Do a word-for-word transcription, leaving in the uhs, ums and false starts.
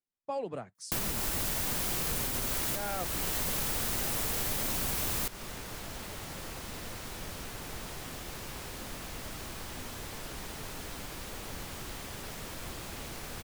Paulo Brax.